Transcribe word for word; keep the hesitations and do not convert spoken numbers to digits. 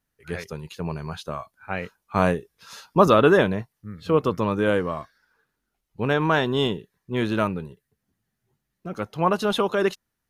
ゲストに来てもらいました。はい。はい。まずあれだよね。うん、ショートとの出会いは、ごねんまえにニュージーランドに、なんか友達の紹介でき